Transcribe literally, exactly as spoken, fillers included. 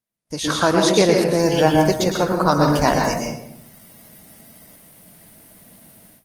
خارج گرفته رفته چکارو کامل کرده